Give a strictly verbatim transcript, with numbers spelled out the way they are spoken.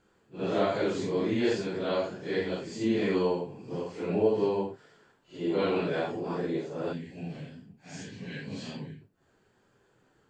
no trabajar los cinco días, sino que trabajas tres en la oficina y dos, dos remotos, que igual bueno, te da un poco más de libertad al mismo, para hacer tu propia cosa, obvio.